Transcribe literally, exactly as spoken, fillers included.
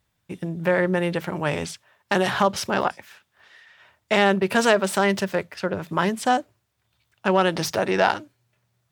in very many different ways, and it helps my life. And because I have a scientific sort of mindset, I wanted to study that.